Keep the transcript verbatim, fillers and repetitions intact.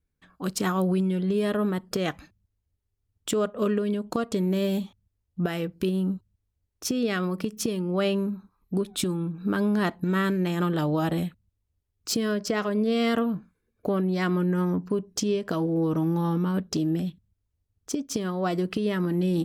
Ocako winyo lyeto matek cut olunyo koti-ne obayo piny ci yamo ki ceng weng gucung ma ngat man neno lawote ceng ocako nyero kun yamo nongo pud tye ka wuro ngo ma otime ci ceng owaco ki yamo ni